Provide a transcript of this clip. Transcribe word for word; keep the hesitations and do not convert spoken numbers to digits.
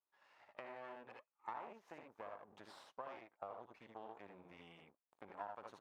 And I think that despite all the people in the in the offensive